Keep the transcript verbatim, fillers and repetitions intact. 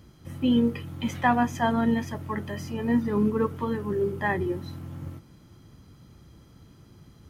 Think está basado en las aportaciones de un grupo de voluntarios.